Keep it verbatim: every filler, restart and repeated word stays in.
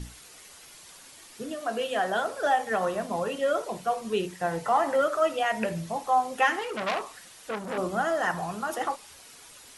Nhưng mà bây giờ lớn lên rồi á, mỗi đứa một công việc rồi, có đứa có gia đình, có con cái nữa, thường thường á là bọn nó sẽ không